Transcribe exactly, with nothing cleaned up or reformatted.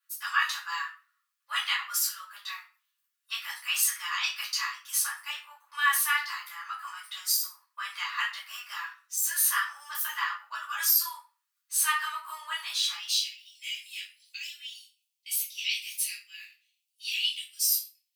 gabata ba, wanda a wasu lokutan yakan kai su ga aikata kisan kai ko kuma sata da makamantansu, wanda har da kai ga sun samu matsala a kwakwalwarsu sakamakon wannan shaye-shaye na miyagun ƙwayoyi da suke aikatawa, yayin da wasu